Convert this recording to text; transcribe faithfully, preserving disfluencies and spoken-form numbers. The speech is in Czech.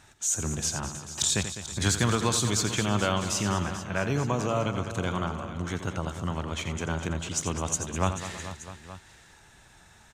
sedmdesát tři. V Českém rozhlasu Vysočina dál vysíláme Radio Bazar, do kterého nám můžete telefonovat vaše inzeráty na číslo dvacet dva.